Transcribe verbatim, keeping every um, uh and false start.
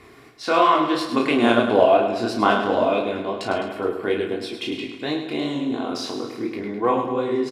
So I'm just looking at a blog. This is my blog, and no time for creative and strategic thinking, uh, Solid Freaking Roadways.